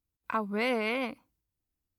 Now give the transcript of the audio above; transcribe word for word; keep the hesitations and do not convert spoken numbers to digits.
아, 왜?